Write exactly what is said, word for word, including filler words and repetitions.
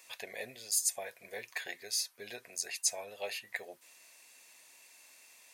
Nach dem Ende des Zweiten Weltkrieges bildeten sich zahlreiche Gruppen.